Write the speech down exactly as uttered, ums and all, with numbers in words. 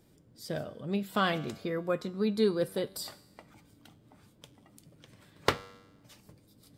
So let me find it here. What did we do with it?